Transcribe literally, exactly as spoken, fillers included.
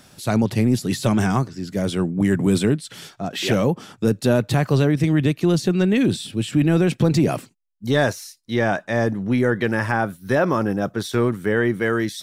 simultaneously somehow, because these guys are weird wizards, uh, show yeah. that uh, tackles everything ridiculous in the news, which we know there's plenty of. Yes, yeah, and we are going to have them on an episode very, very soon.